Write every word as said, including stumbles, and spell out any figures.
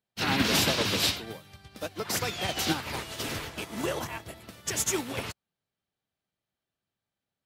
Time to settle the score. But looks like that's not happening. It will happen. Just you wait.